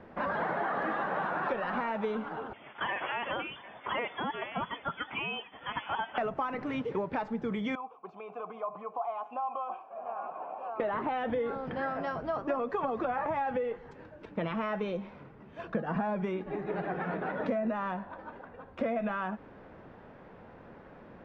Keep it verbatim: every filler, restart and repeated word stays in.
Kena heavy. Telephonically, it will pass me through to you, which means it'll be your beautiful ass number. Can I have it? Oh, no, no, no, no. No, come on, can I have it? Can I have it? Can I have it? Can I? Can I?